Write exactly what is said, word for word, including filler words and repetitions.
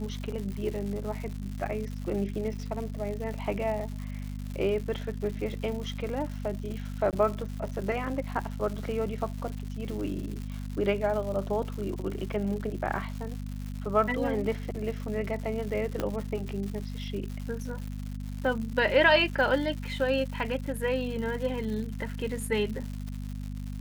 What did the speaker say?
مشكلة كبيرة إن الواحد عايز إن في ناس فعلًا بتبقى عايزة الحاجة آآ perfect ما فيهاش أي مشكلة، فدي فبرضه ف تصدقي عندِك حق، فبرضه تلاقيه يقعد يفكّر كتير وي ويراجع الغلطات ويقول إيه كان ممكن يبقى أحسن، فبرضه أيوه هنلِف، نلِف ونرجع تاني لدايرة الoverthinking نفس الشيء. بالضبط. طب إيه رأيِك أقول لِك شوية حاجات إزاي نواجه التفكير الزايد ده؟